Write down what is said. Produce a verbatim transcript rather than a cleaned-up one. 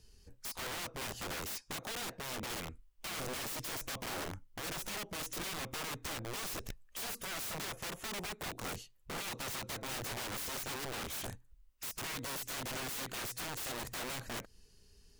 Сказала оплакиваясь. Аккуратнее, Бен. Ага, сейчас поправим. Верховой пластилин, который так носит, чувствовал себя фарфоровой куклой. Вот уже так не одевалась, если не больше. Строгий стягивающий костюм в синих тонах на